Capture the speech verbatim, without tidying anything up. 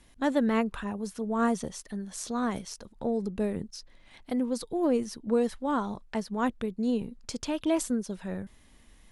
Mother Magpie was the wisest and the slyest of all the birds, and it was always worthwhile, as Whitebird knew, to take lessons of her.